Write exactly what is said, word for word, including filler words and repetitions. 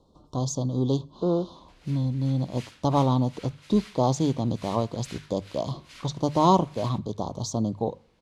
tai sen yli. Mm. Niin, niin että tavallaan, että et tykkää siitä, mitä oikeasti tekee. Koska tätä arkeahan pitää tässä niin kuin